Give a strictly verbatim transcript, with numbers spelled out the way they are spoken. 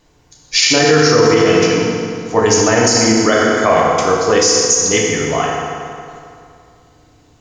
Schneider Trophy engine for his land speed record car to replace its Napier line.